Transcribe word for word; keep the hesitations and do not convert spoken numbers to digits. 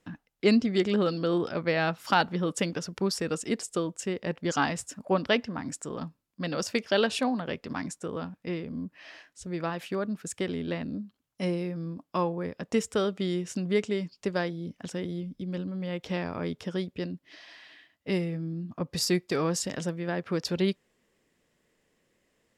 endte i virkeligheden med at være fra, at vi havde tænkt os at bosætte os et sted, til at vi rejste rundt rigtig mange steder, men også fik relationer rigtig mange steder. Øhm, så vi var i fjorten forskellige lande. Øhm, og, og det sted, vi sådan virkelig, det var i, altså i, i Mellemamerika og i Karibien, øhm, og besøgte også, altså vi var i Puerto Rico,